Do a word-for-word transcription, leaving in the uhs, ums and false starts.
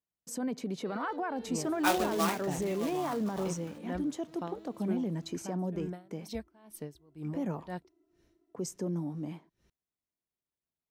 persone ci dicevano: ah, guarda, ci sono le Alma Rosé, le Alma Rosé. E ad un certo punto con Elena ci siamo dette: però questo nome